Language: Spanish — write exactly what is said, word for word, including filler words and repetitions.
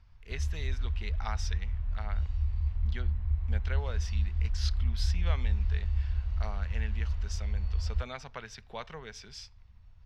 Este es lo que hace, uh, yo me atrevo a decir, exclusivamente uh, en el Viejo Testamento. Satanás aparece cuatro veces